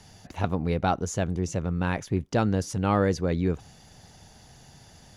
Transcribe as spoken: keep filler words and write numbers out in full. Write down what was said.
haven't we, about the seven thirty-seven Max? We've done the scenarios where you have